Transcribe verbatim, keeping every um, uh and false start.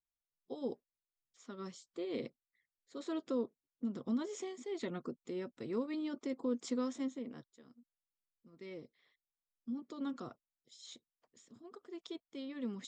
を探して、そうすると、なんだろう、同じ先生じゃなくって、やっぱ曜日によってこう違う先生になっちゃうので、ほんとなんか、し本格的っていうよりも